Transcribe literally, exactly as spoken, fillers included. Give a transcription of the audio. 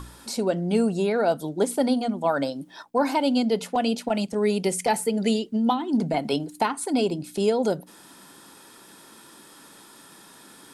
To a new year of listening and learning. We're heading into twenty twenty-three discussing the mind-bending, fascinating field of